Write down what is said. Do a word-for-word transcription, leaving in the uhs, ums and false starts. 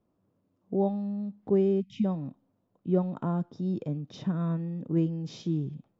Wong Kwei Cheong Yong Ah Kee and Chen Wen Hsi